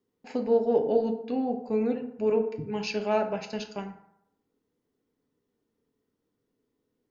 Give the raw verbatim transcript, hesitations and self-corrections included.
футболго олуттуу көңүл буруп машыга башташкан.